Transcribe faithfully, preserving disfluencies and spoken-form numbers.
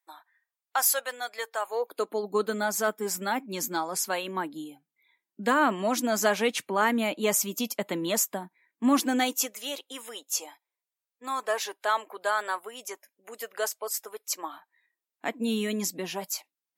неприятно. Особенно для того, кто полгода назад и знать не знал о своей магии. Да, можно зажечь пламя и осветить это место, можно найти дверь и выйти. Но даже там, куда она выйдет, будет господствовать тьма. От нее не сбежать.